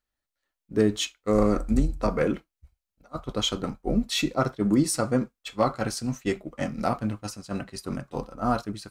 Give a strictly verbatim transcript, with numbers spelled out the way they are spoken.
Deci, din tabel, da, tot așa dăm punct și ar trebui să avem ceva care să nu fie cu M, da? Pentru că asta înseamnă că este o metodă, da? Ar trebui să